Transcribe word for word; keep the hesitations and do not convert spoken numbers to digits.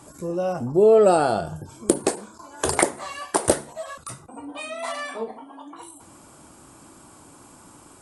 बोला बोला